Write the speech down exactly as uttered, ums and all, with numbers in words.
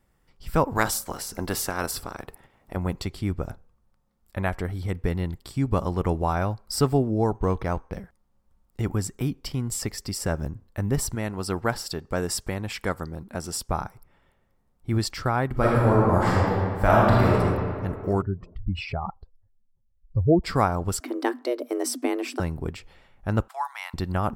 He felt restless and dissatisfied and went to Cuba. And after he had been in Cuba a little while, civil war broke out there. It was eighteen sixty-seven, and this man was arrested by the Spanish government as a spy. He was tried by court-martial, found guilty, and ordered to be shot. The whole trial was conducted in the Spanish language, and the poor man did not